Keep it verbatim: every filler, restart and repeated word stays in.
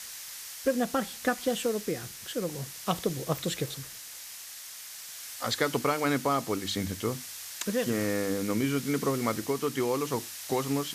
πρέπει να υπάρχει κάποια ισορροπία. Ξέρω εγώ. Αυτό, που, αυτό σκέφτομαι. Ας κάνει το πράγμα είναι πάρα πολύ σύνθετο. Βέβαια. Και νομίζω ότι είναι προβληματικό το ότι όλος ο κόσμος